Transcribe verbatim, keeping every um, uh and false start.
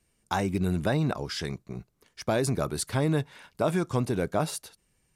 eigenen Wein ausschenken. Speisen gab es keine, dafür konnte der Gast